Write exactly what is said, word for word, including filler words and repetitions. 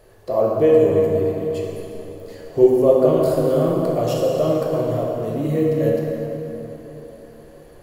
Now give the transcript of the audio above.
տարբեր հորիքների միջև։ Հովվական խնամք, աշխատանք անհատների հետ այդ